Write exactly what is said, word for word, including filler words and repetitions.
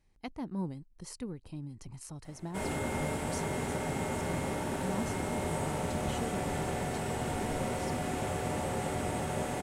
At that moment, the steward came in to consult his master and also to the